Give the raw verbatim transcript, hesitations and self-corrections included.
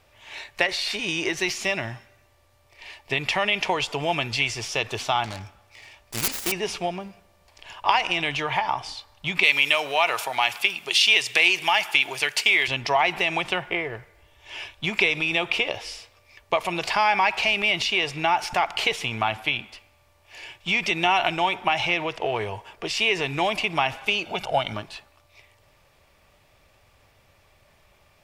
that she is a sinner. Then turning towards the woman, Jesus said to Simon, do you see this woman? I entered your house. You gave me no water for my feet, but she has bathed my feet with her tears and dried them with her hair. You gave me no kiss, but from the time I came in, she has not stopped kissing my feet. You did not anoint my head with oil, but she has anointed my feet with ointment.